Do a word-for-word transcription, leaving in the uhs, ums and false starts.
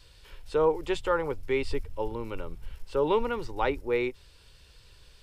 So just starting with basic aluminum. So aluminum's lightweight.